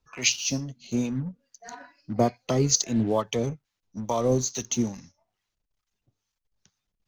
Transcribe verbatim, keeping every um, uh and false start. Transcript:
Christian hymn "Baptized in Water" borrows the tune.